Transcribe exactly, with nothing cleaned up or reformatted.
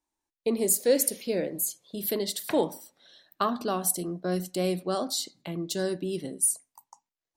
In his first appearance, he finished fourth, outlasting both Dave Welch and Joe Beavers.